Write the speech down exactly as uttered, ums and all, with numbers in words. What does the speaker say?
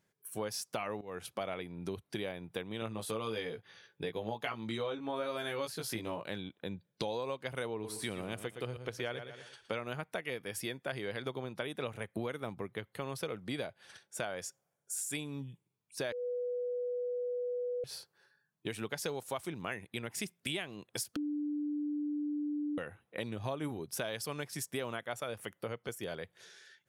fue Star Wars para la industria en términos no solo de, de cómo cambió el modelo de negocio, sino en, en todo lo que revolucionó en efectos, efectos especiales. especiales. Pero no es hasta que te sientas y ves el documental y te lo recuerdan, porque es que uno se lo olvida, ¿sabes? Sin... O sea, George Lucas se fue a filmar y no existían en Hollywood. O sea, eso no existía, una casa de efectos especiales.